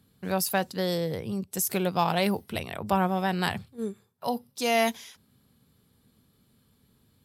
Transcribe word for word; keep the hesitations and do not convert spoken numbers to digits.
oss för att vi inte skulle vara ihop längre och bara vara vänner. Mm. Och eh,